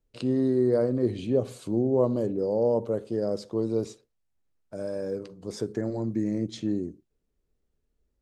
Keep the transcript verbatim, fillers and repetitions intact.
que a energia flua melhor, para que as coisas, eh, você tenha um ambiente